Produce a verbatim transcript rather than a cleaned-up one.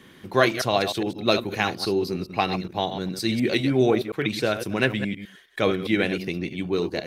great ties to local councils and the planning department. So you, are you always pretty certain whenever you go and view anything that you will get